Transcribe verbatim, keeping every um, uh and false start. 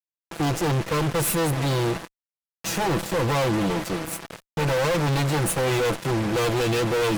it encompasses the truth of all religions. In all religions say you have to love your neighbor as